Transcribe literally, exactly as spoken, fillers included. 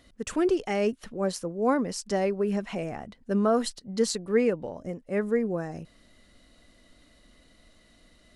The twenty-eighth was the warmest day we have had, the most disagreeable in every way.